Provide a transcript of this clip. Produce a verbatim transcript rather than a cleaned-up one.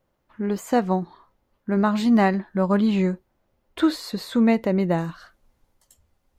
Le savant, le marginal, le religieux, tous se soumettent à Médard.